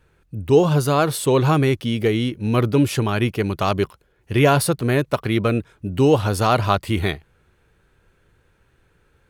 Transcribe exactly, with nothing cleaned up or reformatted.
دو ہزار سولہ میں کی گئی مردم شماری کے مطابق ریاست میں تقریباً دو ہزار ہاتھی ہیں۔